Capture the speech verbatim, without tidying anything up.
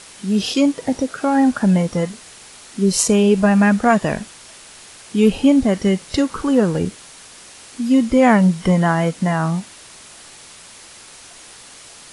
You hint at a crime committed, you say, by my brother. You hint at it too clearly. You daren't deny it now.